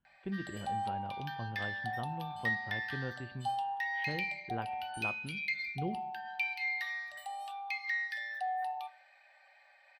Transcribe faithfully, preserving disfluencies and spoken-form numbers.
findet er in seiner umfangreichen Sammlung von zeitgenössischen Schellackplatten, Not